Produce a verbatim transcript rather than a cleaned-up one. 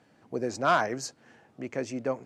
with his knives because you don't